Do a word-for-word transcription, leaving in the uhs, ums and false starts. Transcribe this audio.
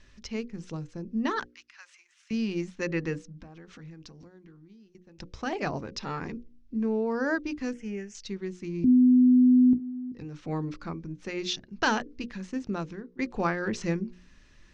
take his lesson, not because he sees that it is better for him to learn to read than to play all the time, nor because he is to receive in the form of compensation, but because his mother requires him